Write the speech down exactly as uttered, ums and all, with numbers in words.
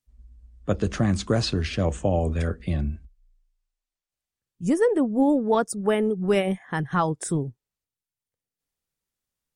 but the transgressor shall fall therein. Using the who, what, when, where, and how to.